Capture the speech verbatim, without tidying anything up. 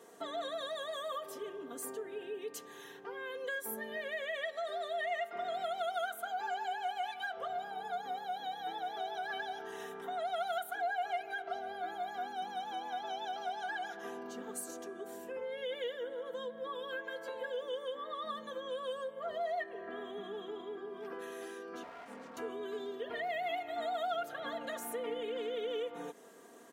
out in the street and see life passing by, passing by, just to feel the warm dew on the window, just to lean out and see